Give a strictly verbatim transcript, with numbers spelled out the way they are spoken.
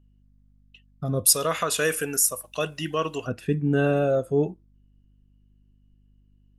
انا بصراحة شايف ان الصفقات دي برضو هتفيدنا فوق